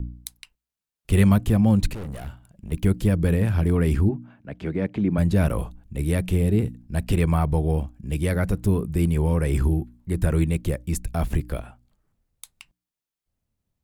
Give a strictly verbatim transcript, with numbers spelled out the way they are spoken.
Kirima kia Mount Kenya nikio kia mbere hari uraihu na kio gia Kilimanjaro ni gia keri na Kirima Mbogo ni gia gatatu thiini wa uraihu gitaru-ini kia East Africa.